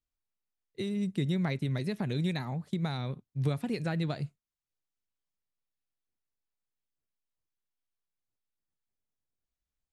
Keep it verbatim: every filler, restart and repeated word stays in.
Ý, kiểu như mày thì mày sẽ phản ứng như nào khi mà vừa phát hiện ra như vậy?